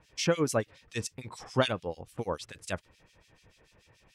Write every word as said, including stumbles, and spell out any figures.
shows like this incredible force that Steph